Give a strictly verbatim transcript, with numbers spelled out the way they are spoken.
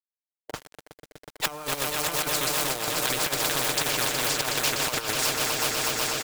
However,